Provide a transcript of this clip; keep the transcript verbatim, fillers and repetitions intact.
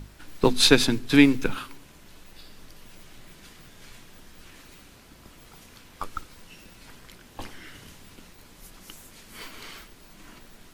tot zesentwintig.